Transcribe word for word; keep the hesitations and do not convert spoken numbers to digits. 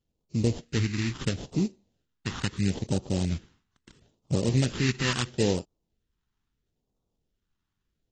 bez pohybových častí, podstatne neprekladkované. Označujú to ako